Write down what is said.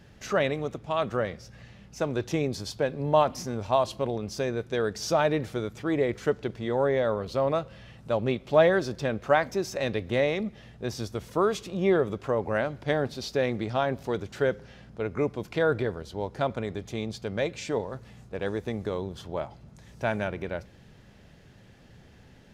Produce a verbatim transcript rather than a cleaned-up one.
training with the Padres. Some of the teens have spent months in the hospital and say that they're excited for the three-day trip to Peoria, Arizona. They'll meet players, attend practice and a game. This is the first year of the program. Parents are staying behind for the trip, but a group of caregivers will accompany the teens to make sure that everything goes well. Time now to get our